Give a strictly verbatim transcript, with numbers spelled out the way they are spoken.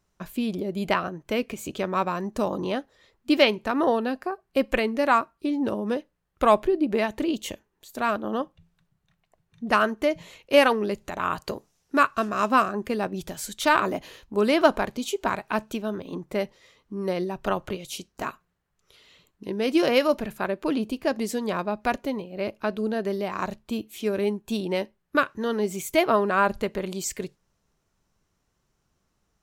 figlia di Dante, che si chiamava Antonia, diventa monaca e prenderà il nome proprio di Beatrice. Strano, no? Dante era un letterato, ma amava anche la vita sociale, voleva partecipare attivamente nella propria città. Nel Medioevo, per fare politica, bisognava appartenere ad una delle arti fiorentine, ma non esisteva un'arte per gli scrittori.